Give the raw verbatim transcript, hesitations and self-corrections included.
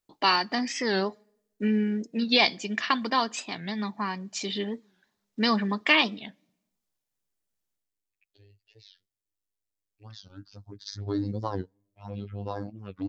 吧，但是，嗯，你眼睛看不到前面的话，你其实没有什么概念。对，确实，我是只会只会那个大用，然后有时候大用那种